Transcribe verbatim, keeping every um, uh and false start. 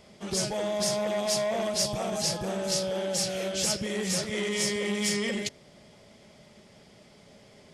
باز پرده شبیه